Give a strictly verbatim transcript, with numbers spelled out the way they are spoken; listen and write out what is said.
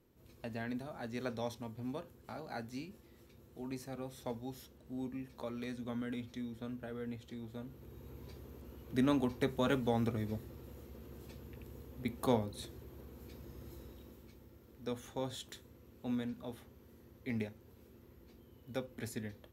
जानी था आज है दस नवेम्बर आज ओडिशार सबू school college government institution private institution दिन गोटे पर बंद रहिबो because the first women of India the president